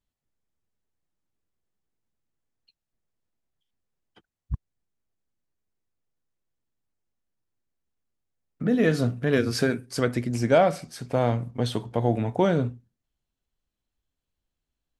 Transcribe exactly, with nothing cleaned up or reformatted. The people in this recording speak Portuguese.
Beleza, beleza. Você, você vai ter que desligar? Você você tá, vai se ocupar com alguma coisa?